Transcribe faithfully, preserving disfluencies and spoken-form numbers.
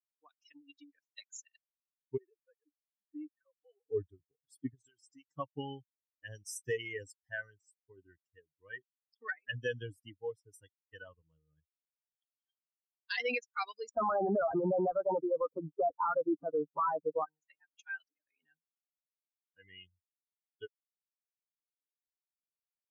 what can we do to fix it? Wait a second. Decouple or divorce? Because there's decouple and stay as parents for their kids, right? Right. And then there's divorce that's like, get out of my life. I think it's probably somewhere in the middle. I mean, they're never going to be able to get out of each other's lives as long as they have a child together, you know? I mean,